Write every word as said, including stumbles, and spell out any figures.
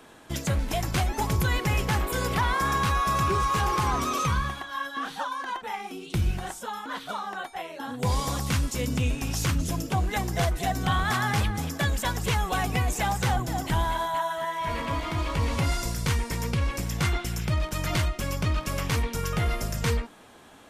你心中动人的天籁，登上天外云霄的舞台。